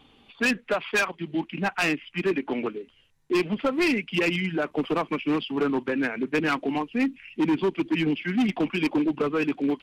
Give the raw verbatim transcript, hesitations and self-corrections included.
Cette affaire du Burkina a inspiré les Congolais. Et vous savez qu'il y a eu la conférence nationale souveraine au Bénin. Le Bénin a commencé et les autres pays ont suivi, y compris les Congo-Brazzaville et les Congo